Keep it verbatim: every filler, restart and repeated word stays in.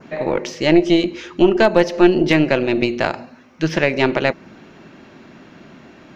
Backwards, यानी कि उनका बचपन जंगल में बीता। दूसरा एग्जाम्पल है